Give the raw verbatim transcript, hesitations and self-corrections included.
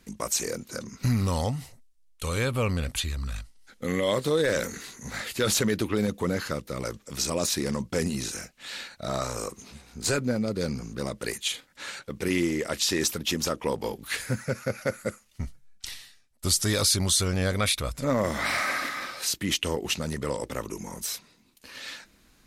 pacientem. No, to je velmi nepříjemné. No, to je. Chtěl jsem mi tu kliniku nechat, ale vzala si jenom peníze. A ze dne na den byla pryč. Prý, ať si ji strčím za klobouk. To jste ji asi musel nějak naštvat. No, spíš toho už na ní bylo opravdu moc.